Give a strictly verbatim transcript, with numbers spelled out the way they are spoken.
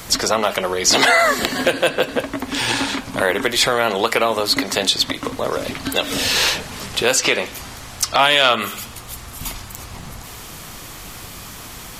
It's because I'm not going to raise them. All right, everybody turn around and look at all those contentious people. All right. No, just kidding. I um.